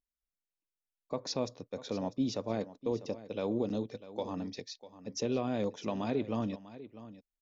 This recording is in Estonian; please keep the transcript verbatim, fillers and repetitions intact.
Kaks aastat peaks olema piisav aeg tootjatele uue nõudega kohanemiseks, et selle aja jooksul oma äriplaani